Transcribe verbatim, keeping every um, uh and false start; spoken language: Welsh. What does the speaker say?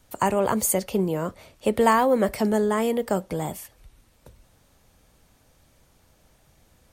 ar ôl amser cinio, heblaw am y cymylau yn y gogledd.